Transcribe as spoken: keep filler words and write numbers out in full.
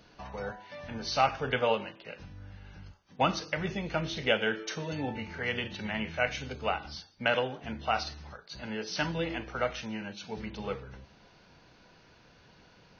software in the Software Development Kit. Once everything comes together, tooling will be created to manufacture the glass, metal, and plastic parts, and the assembly and production units will be delivered.